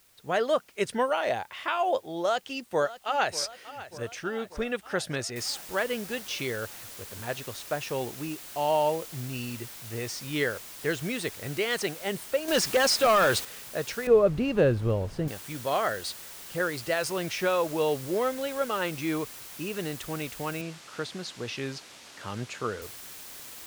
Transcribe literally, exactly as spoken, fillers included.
Why, look, it's Mariah. How lucky for lucky us. For us. The true Queen of Christmas is spreading good cheer with the magical special we all need this year. There's music and dancing and famous guest stars. A trio of divas will sing a few bars. Carrie's dazzling show will warmly remind you, even in twenty twenty, Christmas wishes come true.